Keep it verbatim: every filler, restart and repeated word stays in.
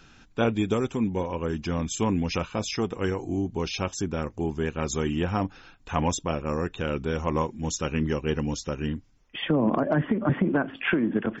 در دیدارتون با آقای جانسون مشخص شد آیا او با شخصی در قوه قضاییه هم تماس برقرار کرده، حالا مستقیم یا غیر مستقیم؟ Sure, I, I think I think that's true that